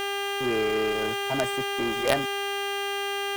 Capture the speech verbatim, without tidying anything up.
خمس ست ايام